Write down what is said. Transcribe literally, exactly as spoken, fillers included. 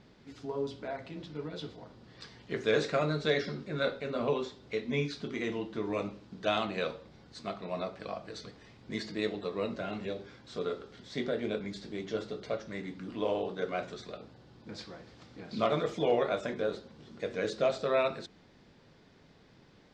it flows back into the reservoir. If there's condensation in the in the hose, it needs to be able to run downhill. It's not going to run uphill, obviously. It needs to be able to run downhill, so the C PAD unit needs to be just a touch maybe below the mattress level. That's right, yes. Not on the floor. I think there's, if there's dust around, it's